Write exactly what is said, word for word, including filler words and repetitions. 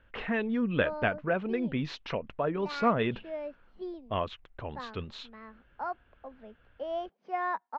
"Can you let that ravening beast trot by your side?" asked Constance.